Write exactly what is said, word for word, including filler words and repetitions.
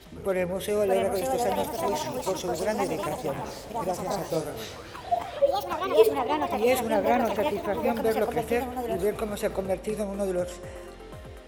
por el Museo Valera por estos años y por su gran dedicación. Gracias a todos. Y es una gran satisfacción verlo crecer y ver cómo se ha convertido en uno de los